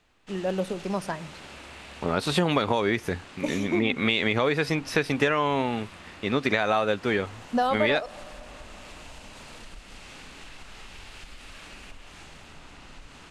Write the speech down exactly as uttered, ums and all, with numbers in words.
lo- los últimos años. Bueno, eso sí es un buen hobby, ¿viste? Mi, mi, mi- mis hobbies se, sin- se sintieron inútiles al lado del tuyo. No, Mi pero vida...